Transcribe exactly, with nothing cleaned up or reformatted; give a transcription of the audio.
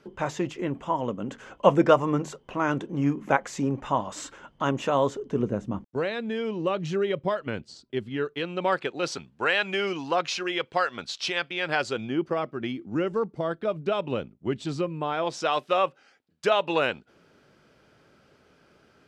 Passage in Parliament of the government's planned new vaccine pass. I'm Charles de Ledesma. Brand new luxury apartments. If you're in the market, listen. Brand new luxury apartments. Champion has a new property, River Park of Dublin, which is a mile south of Dublin.